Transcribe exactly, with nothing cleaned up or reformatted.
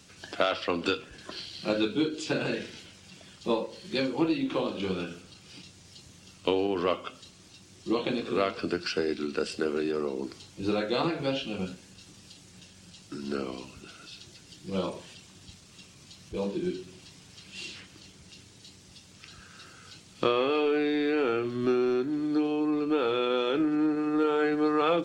Apart from the... Uh, the boot, uh, well, yeah, what do you call it, Joe, then? Oh, rock. Rock in the cradle? Rock in the cradle, that's never your own. Is it a Gaelic version of it? No, it isn't. Well, you'll do it. I am an old man, I'm a rock.